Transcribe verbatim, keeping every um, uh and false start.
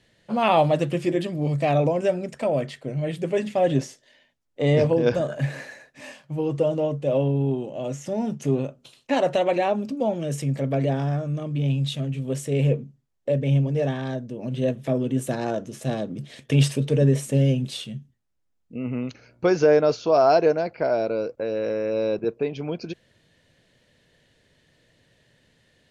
Mal, mas eu prefiro Edimburgo, cara. Londres é muito caótico, mas depois a gente fala disso. É, voltando, voltando ao, ao, ao assunto, cara, trabalhar é muito bom, né? Assim, trabalhar num ambiente onde você é bem remunerado, onde é valorizado, sabe? Tem estrutura decente. Uhum. Pois é, e na sua área, né, cara, é, depende muito de